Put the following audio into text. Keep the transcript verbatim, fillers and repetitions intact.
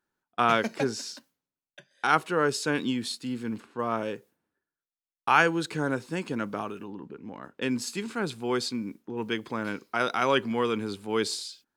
Uh, 'cause after I sent you Stephen Fry, I was kinda thinking about it a little bit more, and Stephen Fry's voice in Little Big Planet, I I like more than his voice